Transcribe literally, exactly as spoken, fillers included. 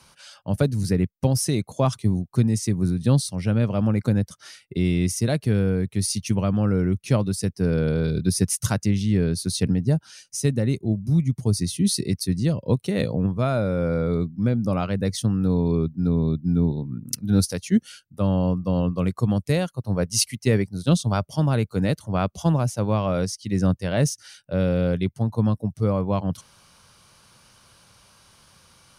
en fait, vous allez penser et croire que vous connaissez vos audiences sans jamais vraiment les connaître. Et c'est là que, que se situe vraiment le, le cœur de cette, euh, de cette stratégie euh, social media, c'est d'aller au bout du processus et de se dire, OK, on va, euh, même dans la rédaction de nos, de nos, de nos, de nos statuts, dans, dans, dans les commentaires, quand on va discuter avec nos audiences, on va apprendre à les connaître, on va apprendre à savoir euh, ce qui les intéresse, euh, les points communs qu'on peut avoir entre